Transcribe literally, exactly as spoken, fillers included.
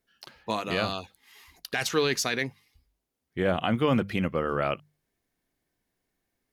But yeah. uh, that's really exciting. Yeah, I'm going the peanut butter route.